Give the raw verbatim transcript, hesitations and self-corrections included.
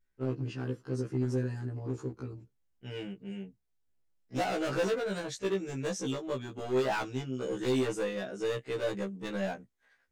مش عارف كذا في نزالة يعني معروفة والكلام ده. امم لا انا غالبا انا هشتري من الناس اللي هم بيبقوا ايه عاملين غية زي زي كده جنبنا يعني.